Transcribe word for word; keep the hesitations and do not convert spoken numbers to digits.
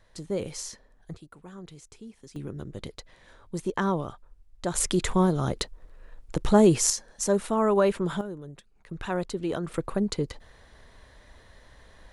This, and he ground his teeth as he remembered it, was the hour, dusky twilight, the place, so far away from home and comparatively unfrequented.